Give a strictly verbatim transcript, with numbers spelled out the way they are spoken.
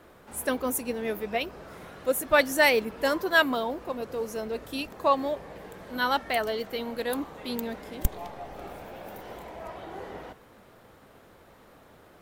Estão conseguindo me ouvir bem? Você pode usar ele tanto na mão, como eu estou usando aqui, como na lapela. Ele tem um grampinho aqui.